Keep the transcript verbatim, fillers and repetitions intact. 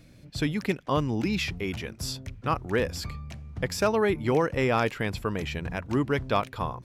so you can unleash agents, not risk. Accelerate your A I transformation at Rubrik dot com.